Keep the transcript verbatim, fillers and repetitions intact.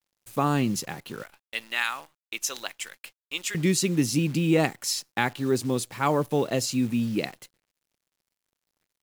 defines Acura. And now, it's electric. Introducing the Z D X, Acura's most powerful S U V yet.